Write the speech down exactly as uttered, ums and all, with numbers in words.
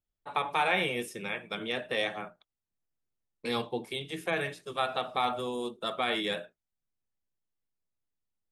Vatapá paraense, né? Da minha terra. É um pouquinho diferente do vatapá do, da Bahia.